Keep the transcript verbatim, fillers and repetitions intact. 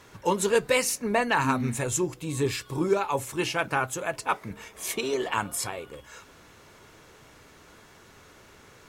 Unsere besten Männer haben versucht, diese Sprüher auf frischer Tat zu ertappen. Fehlanzeige.